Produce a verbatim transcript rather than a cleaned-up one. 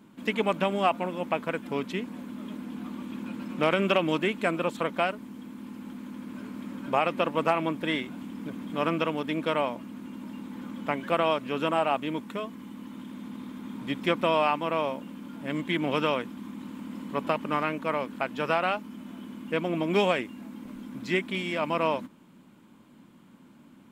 एतिकी आपण पाखरे थोची नरेंद्र मोदी केंद्र सरकार भारतर प्रधानमंत्री नरेंद्र मोदी तांकर योजनार आभिमुख्य द्वितीयतः आमर एमपी महोदय प्रताप नारायणकर कार्यधारा एवं मंगू भाई जी कि आमर